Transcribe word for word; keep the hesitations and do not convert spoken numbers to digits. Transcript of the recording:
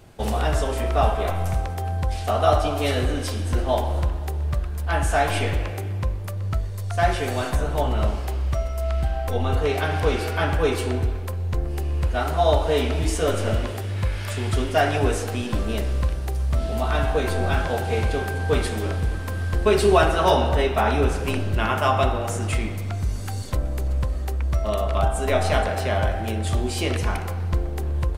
我们按搜寻报表，找到今天的日期之后，按筛选，筛选完之后呢，我们可以按汇按汇出，然后可以预设成储存在 U S D 里面。我们按汇出，按 OK 就汇出了。汇出完之后，我们可以把 U S B 拿到办公室去，呃，把资料下载下来，免除现场